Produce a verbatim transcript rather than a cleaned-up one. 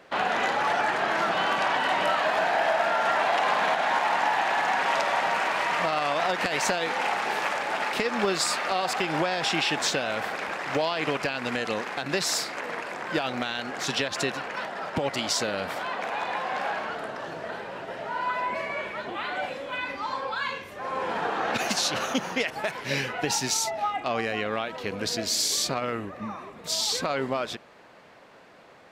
Oh, okay, so Kim was asking where she should serve, wide or down the middle, and this young man suggested body serve. Yeah, this is, oh yeah, you're right, Kim, this is so, so much.